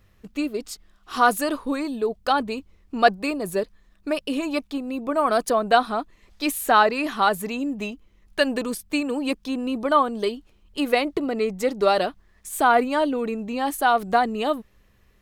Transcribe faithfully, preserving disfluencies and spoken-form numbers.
ਗਿਣਤੀ ਵਿੱਚ ਹਾਜ਼ਰ ਹੋਏ ਲੋਕਾਂ ਦੇ ਮੱਦੇਨਜ਼ਰ, ਮੈਂ ਇਹ ਯਕੀਨੀ ਬਣਾਉਣਾ ਚਾਹੁੰਦਾ ਹਾਂ ਕੀ ਸਾਰੇ ਹਾਜ਼ਰੀਨ ਦੀ ਤੰਦਰੁਸਤੀ ਨੂੰ ਯਕੀਨੀ ਬਣਾਉਣ ਲਈ ਇਵੈਂਟ ਮੈਨੇਜਰ ਦੁਆਰਾ ਸਾਰੀਆਂ ਲੋੜੀਂਦੀਆਂ ਸਾਵਧਾਨੀਆਂ